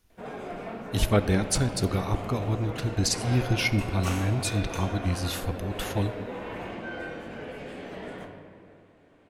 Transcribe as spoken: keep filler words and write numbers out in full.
Ich war derzeit sogar Abgeordnete des irischen Parlaments und habe dieses Verbot voll